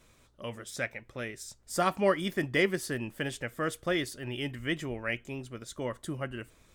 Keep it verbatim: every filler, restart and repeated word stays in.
over second place. Sophomore Ethan Davison finished in first place in the individual rankings with a score of two hundred